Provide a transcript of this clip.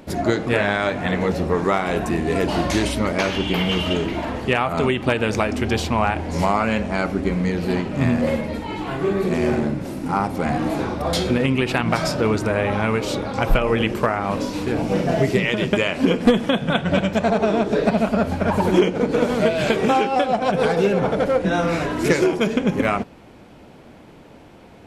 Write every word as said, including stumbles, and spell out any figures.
It's a good crowd, yeah. And it was a variety. They had traditional African music. Yeah, after um, we played those like traditional acts. Modern African music and, and Afan. And the English ambassador was there, you know, which I felt really proud. Yeah. We can edit that. I didn't. You know.